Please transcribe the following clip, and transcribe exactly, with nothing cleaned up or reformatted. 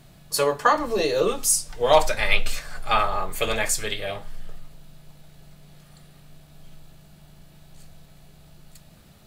So we're probably, oops, we're off to Ankh um, for the next video.